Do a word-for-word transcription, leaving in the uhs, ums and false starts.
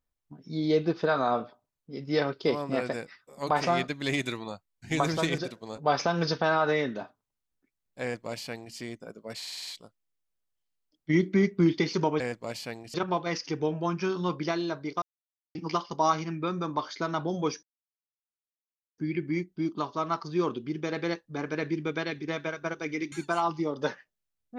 yedi falan abi. yediye okey. Tamamdır Yani fe- hadi. Okey başlan yedi bile iyidir buna. yedi bile başlangıcı iyidir buna. başlangıcı fena değildi. Evet başlangıç iyiydi. Hadi başla. Büyük büyük büyüteçli babacığım Evet başlangıç. baba eski bonboncunu Bilal'le bir ıslaklı Bahir'in bön bön bakışlarına bomboş büyülü büyük büyük laflarına kızıyordu. Bir berbere berbere bir bebere bire bere bere geri biber al diyordu.